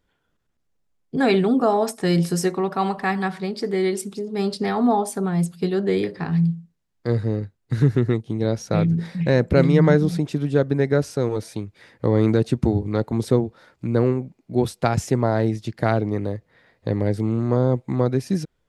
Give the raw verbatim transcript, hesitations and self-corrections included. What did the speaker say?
Não, ele não gosta. Ele, se você colocar uma carne na frente dele, ele simplesmente nem almoça mais, porque ele odeia carne. Aham. Que engraçado. Ele, É, pra ele mim é mais um não. sentido de abnegação, assim. Eu ainda, tipo, não é como se eu não gostasse mais de carne, né? É mais uma, uma decisão.